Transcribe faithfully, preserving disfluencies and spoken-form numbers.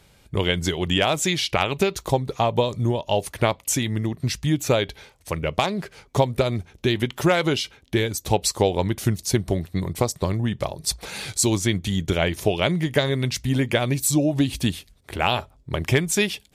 Norense Odiase startet, kommt aber nur auf knapp zehn Minuten Spielzeit. Von der Bank kommt dann David Kravish, der ist Topscorer mit fünfzehn Punkten und fast neun Rebounds. So sind die drei vorangegangenen Spiele gar nicht so wichtig. Klar, man kennt sich,